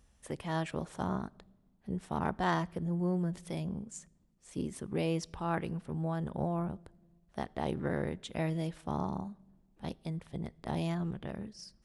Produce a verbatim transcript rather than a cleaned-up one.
the casual thought, and far back in the womb of things sees the rays parting from one orb that diverge ere they fall by infinite diameters.